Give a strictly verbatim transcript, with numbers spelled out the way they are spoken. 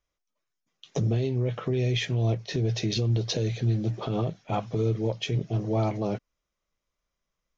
The main recreational activities undertaken in the park are bird watching and wildlife.